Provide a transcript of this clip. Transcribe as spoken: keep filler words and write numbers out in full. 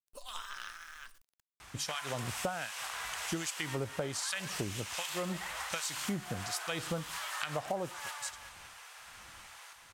We try to understand. Jewish people have faced centuries of pogrom, persecution, displacement, and the Holocaust.